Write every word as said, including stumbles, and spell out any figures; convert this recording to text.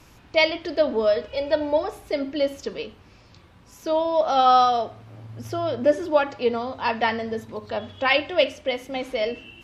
tell it to the world in the most simplest way. So uh, so this is what, you know, I've done in this book. I've tried to express myself